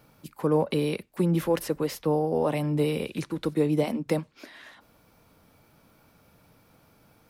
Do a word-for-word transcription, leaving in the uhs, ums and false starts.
piccolo e quindi forse questo rende il tutto più evidente.